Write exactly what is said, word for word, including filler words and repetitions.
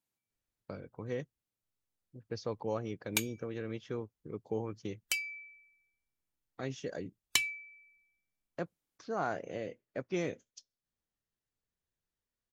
para correr. O pessoal corre e caminha, então geralmente eu, eu corro aqui. Mas aí, é, sei lá, é, é porque